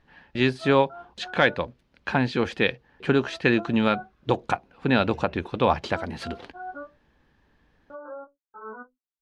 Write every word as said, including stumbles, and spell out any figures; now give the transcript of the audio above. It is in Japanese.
事実上しっかりと監視をして協力している国はどこか、船はどこかということを明らかにする。